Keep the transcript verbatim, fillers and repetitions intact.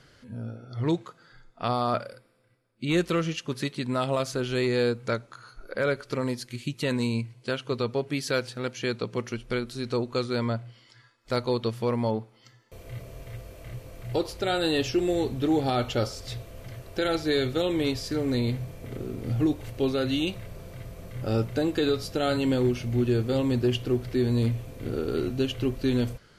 hluk a je trošičku cítiť na hlase, že je tak elektronicky chytený, ťažko to popísať, lepšie je to počuť, preto si to ukazujeme takouto formou. Odstránenie šumu, druhá časť. Teraz je veľmi silný hluk v pozadí. Ten, keď odstránime, už bude veľmi deštruktívny, deštruktívne